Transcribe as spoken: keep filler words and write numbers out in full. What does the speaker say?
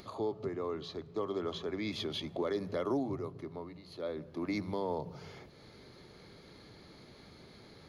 Pero el sector de los servicios y cuarenta rubros que moviliza el turismo